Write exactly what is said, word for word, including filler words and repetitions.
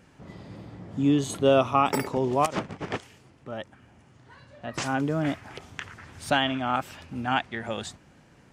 use the hot and cold water. But that's how I'm doing it. Signing off, not your host.